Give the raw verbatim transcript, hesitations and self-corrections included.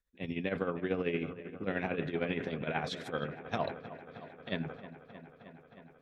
and you never really learn how to do anything but ask for help. And